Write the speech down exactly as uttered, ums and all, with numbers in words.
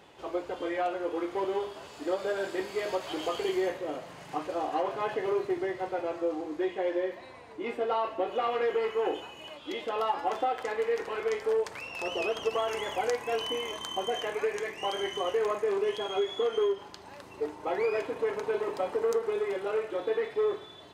ಸಮಸ್ಯೆ ಪರಿಹಾರಗೊಳಿಸೋದು, ಇದೊಂದೇ ನಿಮಗೆ ಮತ್ತು ಮಕ್ಕಳಿಗೆ ಅವಕಾಶಗಳು ಸಿಗಬೇಕಂತ ನನ್ನ ಉದ್ದೇಶ ಇದೆ. ಈ ಸಲ ಬದಲಾವಣೆ ಬೇಕು, ಈ ಸಲ ಹೊಸ ಕ್ಯಾಂಡಿಡೇಟ್ ಬರಬೇಕು ಮತ್ತು ಅನಂತ್ ಕುಮಾರ್ಗೆ ಮನೆ ಕಳಿಸಿ ಹೊಸ ಕ್ಯಾಂಡಿಡೇಟ್ ಎಲೆಕ್ಟ್ ಮಾಡಬೇಕು. ಅದೇ ಒಂದೇ ಉದ್ದೇಶ ನಾವು ಇಟ್ಕೊಂಡು ಬೆಂಗಳೂರು ರಕ್ಷಿತ ಕ್ಷೇತ್ರದಲ್ಲಿ ಪ್ರತಿಯೊಂದು ಮೇಲೆ ಎಲ್ಲರೂ ಜೊತೆಗೆ